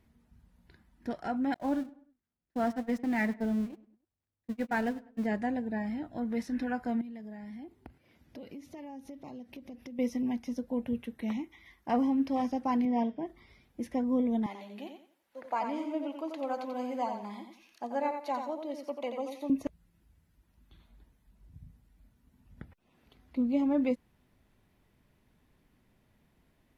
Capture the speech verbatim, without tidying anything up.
तो अब मैं और थोड़ा सा बेसन ऐड करूँगी, क्योंकि पालक ज़्यादा लग रहा है और बेसन थोड़ा कम ही लग रहा है। तो इस तरह से पालक के पत्ते बेसन में अच्छे से कोट हो चुके हैं। अब हम थोड़ा सा पानी डालकर इसका घोल बना लेंगे। तो पानी हमें बिल्कुल थोड़ा थोड़ा ही डालना है। अगर आप चाहो तो इसको टेबल स्पून से, क्योंकि हमें